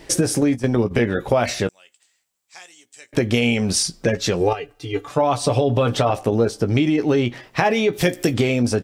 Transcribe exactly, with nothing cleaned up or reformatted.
This leads into a bigger question. Like, how do you pick the games that you like? Do you cross a whole bunch off the list immediately? How do you pick the games that